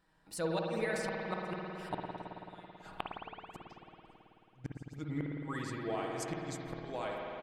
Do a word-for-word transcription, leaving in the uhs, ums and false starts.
So what you hear us talking about... This is the reason why this kid is alive.